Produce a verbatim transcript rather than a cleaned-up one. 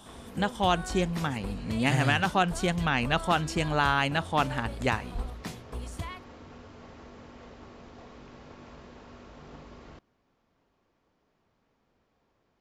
นครเชียงใหม่อย่างเงี้ยเห็นไหมนครเชียงใหม่นครเชียงรายนครหาดใหญ่